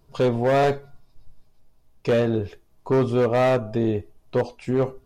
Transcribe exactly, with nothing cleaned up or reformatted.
prévoit qu'elle causera des tortures